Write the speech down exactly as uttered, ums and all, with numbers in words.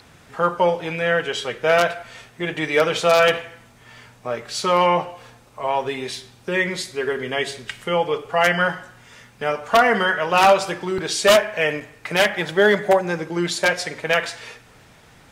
purple in there, just like that. You're going to do the other side, like so. All these things, they're going to be nice and filled with primer. Now the primer allows the glue to set and connect. It's very important that the glue sets and connects